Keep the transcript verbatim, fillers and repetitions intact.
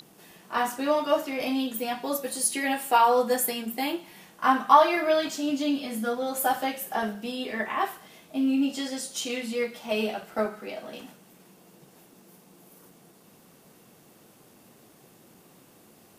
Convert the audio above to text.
Uh, so we won't go through any examples, but just you're going to follow the same thing. Um, all you're really changing is the little suffix of B or F, and you need to just choose your K appropriately.